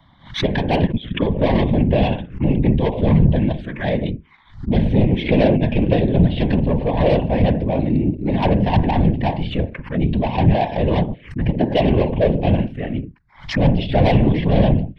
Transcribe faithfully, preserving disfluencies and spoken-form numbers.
شقت عليك مش بتوفرها، فانت ممكن توفرها انت لنفسك عادي. بس المشكله انك انت لما الشركه بتوفرها فهي بتبقى من من عدد ساعات العمل بتاعت الشركه، فدي بتبقى حاجه حلوه انك انت بتعمل ورك لايف بالانس، يعني شويه بتشتغل وشويه